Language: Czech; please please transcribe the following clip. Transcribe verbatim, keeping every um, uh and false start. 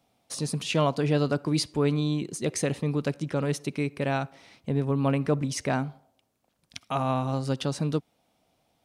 Vlastně jsem přišel na to, že je to takový spojení jak surfingu, tak té kanoistiky, která je mi od malinka blízká. A začal jsem to